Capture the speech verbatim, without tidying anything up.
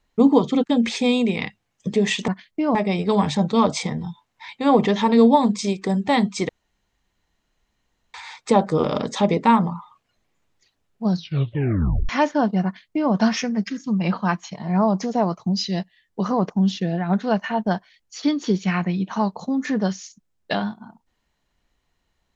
如果做的更偏一点，就是大因为我大概一个晚上多少钱呢？因为我觉得它那个旺季跟淡季的价格差别大嘛。我觉得猜特别大，因为我当时没住宿没花钱，然后我就在我同学，我和我同学，然后住在他的亲戚家的一套空置的 s- 呃